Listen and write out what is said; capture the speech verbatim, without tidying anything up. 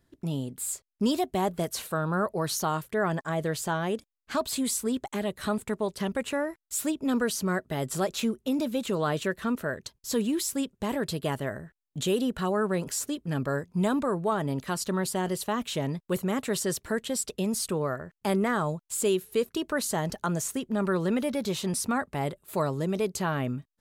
needs. Need a bed that's firmer or softer on either side? Helps you sleep at a comfortable temperature? Sleep Number Smart Beds let you individualize your comfort, so you sleep better together. J D Power ranks Sleep Number number one in customer satisfaction with mattresses purchased in-store. And now, save fifty percent on the Sleep Number Limited Edition Smart Bed for a limited time.